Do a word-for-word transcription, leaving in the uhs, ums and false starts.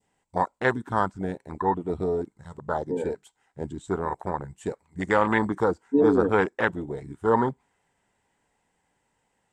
on every continent and go to the hood and have a bag of yeah. chips and just sit on a corner and chip. You get what I mean? Because yeah. there's a hood everywhere. You feel me?